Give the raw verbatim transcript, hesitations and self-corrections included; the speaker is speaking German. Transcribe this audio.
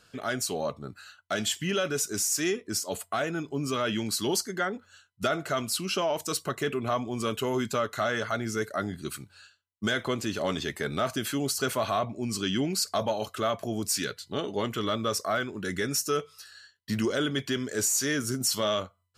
einzuordnen. Ein Spieler des S C ist auf einen unserer Jungs losgegangen, dann kamen Zuschauer auf das Parkett und haben unseren Torhüter Kai Hanisek angegriffen. Mehr konnte ich auch nicht erkennen. Nach dem Führungstreffer haben unsere Jungs aber auch klar provoziert, ne? Räumte Landers ein und ergänzte, die Duelle mit dem S C sind zwar